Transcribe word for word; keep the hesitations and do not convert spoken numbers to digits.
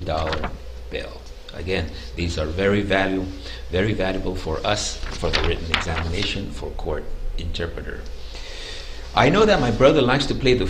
dollar bill. Again, these are very valuable, very valuable for us for the written examination for court interpreter. I know that my brother likes to play the